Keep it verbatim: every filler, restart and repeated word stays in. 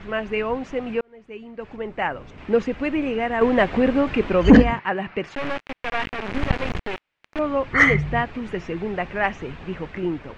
más de once millones de indocumentados. No se puede llegar a un acuerdo que provea a las personas que trabajan duramente solo un estatus de segunda clase, dijo Clinton.